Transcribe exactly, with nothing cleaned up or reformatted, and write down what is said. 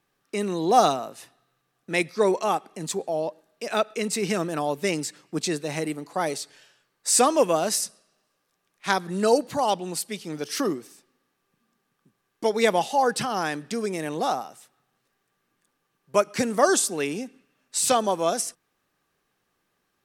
in love may grow up into all up into him in all things, which is the head, even Christ. Some of us have no problem speaking the truth, but we have a hard time doing it in love. But conversely, some of us